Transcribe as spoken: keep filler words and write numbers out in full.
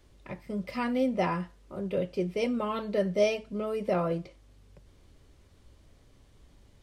ac yn canu'n dda, ond dwyt ti ddim ond yn ddeg mlwydd oed.